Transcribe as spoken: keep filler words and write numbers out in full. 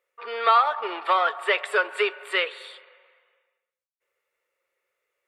Guten Morgen, Vault sechsundsiebzig.